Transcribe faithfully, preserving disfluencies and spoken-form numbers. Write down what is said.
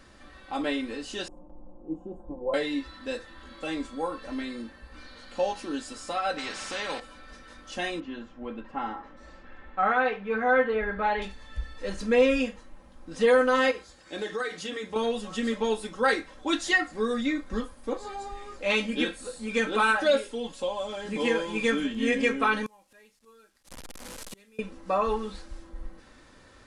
I mean, it's just it's just the way that things work. I mean, culture and society itself changes with the times. All right, you heard it, everybody. It's me, Zero Knight, and the great Jimmy Bowles, and Jimmy Bowles the Great. Whichever you prefer. And you can it's, you can find stressful time. You can you can you can find him on Facebook, Jimmy Bowles.